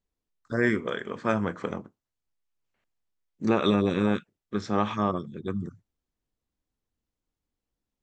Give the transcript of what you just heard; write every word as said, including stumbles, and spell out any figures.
ايوه ايوه، فاهمك فاهمك. لا لا لا لا، بصراحة جامدة.